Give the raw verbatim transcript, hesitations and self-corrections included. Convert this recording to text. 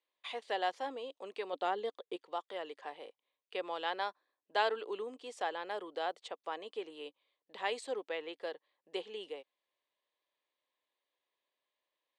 ثلاثہ میں ان کے متعلق ایک واقعہ لکھا ہے کہ مولانا دارالعلوم کی سالانہ روداد چھپوانے کے لیے ڈھائی سو روپے لے کر دہلی گئے۔